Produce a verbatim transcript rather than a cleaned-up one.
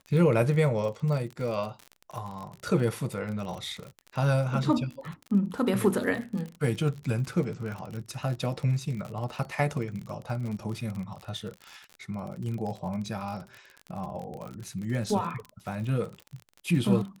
其实我来这边，我碰到一个啊、呃特别负责任的老师，他的他是特教嗯特别负责任，嗯对，就人特别特别好，就他是教通信的，然后他 title 也很高，他那种头衔很好，他是什么英国皇家啊、我什么院士哇，反正就据说嗯